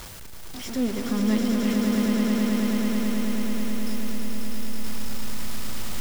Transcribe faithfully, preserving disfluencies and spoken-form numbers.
一人で考えてた。